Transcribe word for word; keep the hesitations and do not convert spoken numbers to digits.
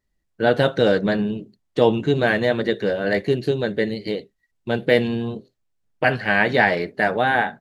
แล้วถ้าเกิดมันจมขึ้นมาเนี่ยมันจะเกิดอะไรขึ้นซึ่งมันเป็นเหตุมันเป็นปัญหาใหญ่แต่ว่า